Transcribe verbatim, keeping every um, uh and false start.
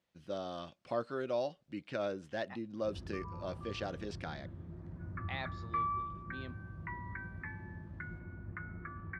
the Parker at all? Because that dude loves to uh, fish out of his kayak. Absolutely. Me and